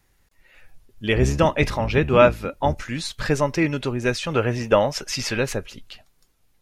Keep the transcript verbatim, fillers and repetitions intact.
Les résidents étrangers doivent en plus présenter une autorisation de résidence si cela s'applique.